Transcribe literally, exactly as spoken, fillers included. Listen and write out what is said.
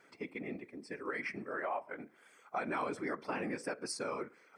taken into consideration very often. Uh, now, as we are planning this episode,